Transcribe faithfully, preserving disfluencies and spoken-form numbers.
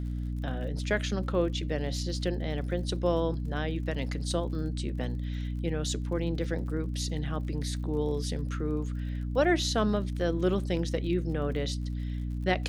uh, instructional coach, you've been an assistant and a principal, now you've been a consultant, you've been, you know, supporting different groups and helping schools improve. What are some of the little things that you've noticed that